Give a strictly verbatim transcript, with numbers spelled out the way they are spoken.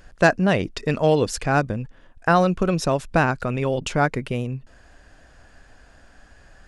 That night, in Olaf's cabin, Alan put himself back on the old track again.